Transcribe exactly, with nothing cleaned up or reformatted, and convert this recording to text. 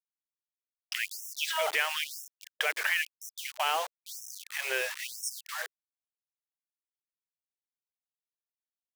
Go down. Do I have to create a file in the